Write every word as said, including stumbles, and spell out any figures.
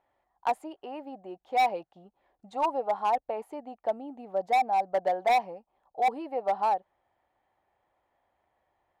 ਅਸੀਂ ਇਹ ਵੀ ਦੇਖਿਆ ਹੈ ਕਿ ਜੋ ਵਿਵਹਾਰ ਪੈਸੇ ਦੀ ਕਮੀ ਦੀ ਵਜ੍ਹਾ ਨਾਲ ਬਦਲਦਾ ਹੈ ਉਹੀ ਵਿਵਹਾਰ